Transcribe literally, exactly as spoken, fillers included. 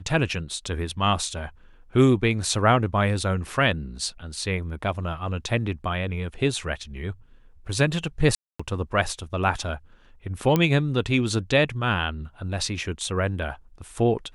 intelligence to his master, who, being surrounded by his own friends, and seeing the governor unattended by any of his retinue, presented a pistol to the breast of the latter, informing him that he was a dead man unless he should surrender. The fort